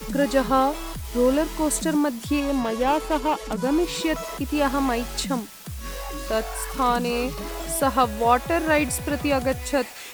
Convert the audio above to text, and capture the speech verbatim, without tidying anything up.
अग्रजः roller coaster मध्ये मया सह अगमिष्यत् इति अहम् ऐच्छम्। तत् स्थाने सः वाटर् रैड्स् प्रति अगच्छत्।